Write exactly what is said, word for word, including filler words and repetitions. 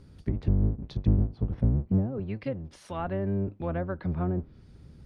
be to, to do that sort of thing? No, you could slot in whatever component